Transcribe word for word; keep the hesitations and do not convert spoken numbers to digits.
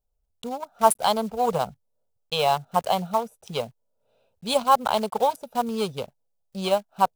Du hast einen Bruder. Er hat ein Haustier. Wir haben eine große Familie. Ihr habt